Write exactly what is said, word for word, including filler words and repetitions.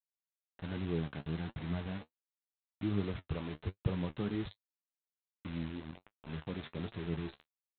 canónigo de la Catedral Primada y uno de los promotores y mejores conocedores